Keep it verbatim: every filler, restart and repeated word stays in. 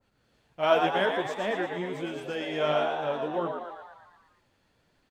Uh, the American Standard uses the, uh, uh, the word